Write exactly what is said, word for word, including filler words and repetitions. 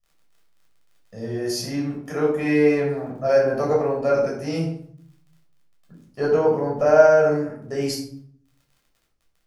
Eh, sí, creo que, mm, a ver, me toca preguntarte a ti. Yo te voy a preguntar de historia.